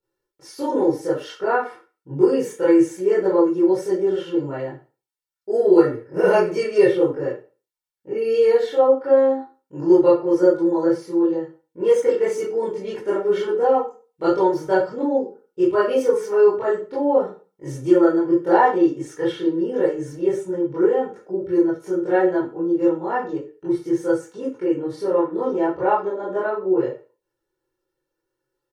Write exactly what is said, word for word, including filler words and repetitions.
сунулся в шкаф, быстро исследовал его содержимое. «Оль, а где вешалка?» «Вешалка?» — глубоко задумалась Оля. Несколько секунд Виктор выжидал, потом вздохнул и повесил свое пальто, сделано в Италии из кашемира, известный бренд, куплено в центральном универмаге, пусть и со скидкой, но все равно неоправданно дорогое.